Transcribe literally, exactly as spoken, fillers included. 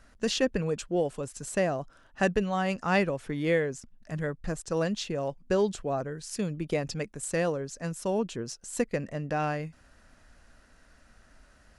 The ship in which Wolfe was to sail had been lying idle for years, and her pestilential bilge water soon began to make the sailors and soldiers sicken and die.